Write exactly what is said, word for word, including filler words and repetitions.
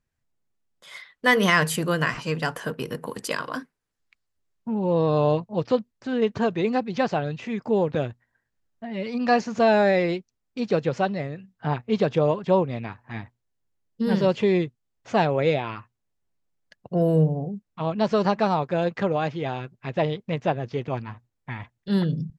那你还有去过哪些比较特别的国家吗？我我这最特别，应该比较少人去过的，呃，应该是在一九九三年啊，一九九九五年呐、哎，那时候嗯，去塞尔维亚，哦，哦，那时候他刚好跟克罗埃西亚还在内战的阶段呢、哎，嗯，